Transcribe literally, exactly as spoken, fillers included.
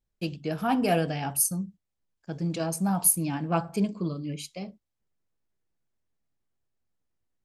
gidiyor. Hangi arada yapsın? Kadıncağız ne yapsın yani? Vaktini kullanıyor işte.